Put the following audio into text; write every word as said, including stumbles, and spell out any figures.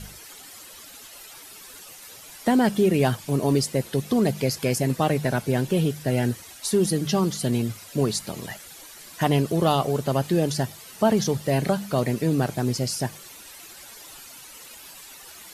Tämä kirja on omistettu tunnekeskeisen pariterapian kehittäjän Susan Johnsonin muistolle. Hänen uraa uurtava työnsä parisuhteen rakkauden ymmärtämisessä